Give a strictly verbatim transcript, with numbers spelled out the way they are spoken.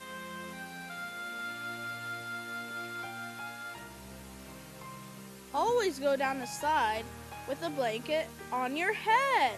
Always go down the slide with a blanket on your head.